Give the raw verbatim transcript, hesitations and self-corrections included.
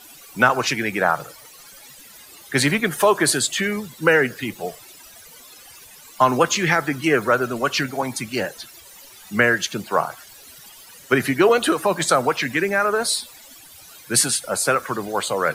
not what you're going to get out of it. Because if you can focus as two married people on what you have to give rather than what you're going to get, marriage can thrive. But if you go into it focused on what you're getting out of this, this is a setup for divorce already.